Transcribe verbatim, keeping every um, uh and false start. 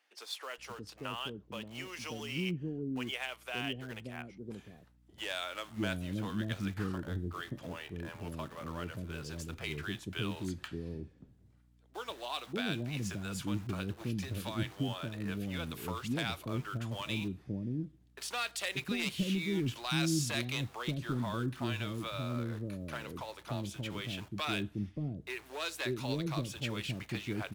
it's a stretch or it's, it's not, or it's but, not. Usually, but usually when you have that, you you're going to cash. Yeah, and I'm, yeah, Matthew Torvik has a, gr- a great point, and we'll talk about it right after this. It's the Patriots Bills. We're in a lot of bad beats in this one, but we did find one. If you had the first half under twenty, it's not technically a huge last second break your heart kind of uh, kind of call the cop situation, but it was that call the cop situation because you had